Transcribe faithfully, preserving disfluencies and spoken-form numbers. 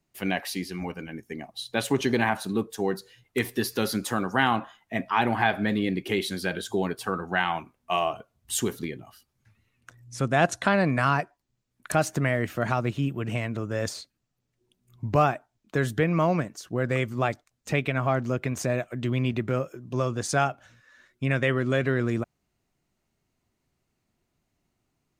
for next season more than anything else. That's what you're going to have to look towards if this doesn't turn around. And I don't have many indications that it's going to turn around uh, swiftly enough. So that's kind of not customary for how the Heat would handle this. But there's been moments where they've like taken a hard look and said, do we need to build, blow this up? You know, they were literally like,